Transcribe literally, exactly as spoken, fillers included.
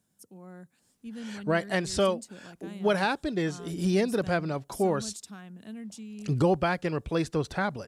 or even when right. you're, and you're so into it, like what happened is um, he ended up having to, of course, so much time and energy. go back and replace those tablets.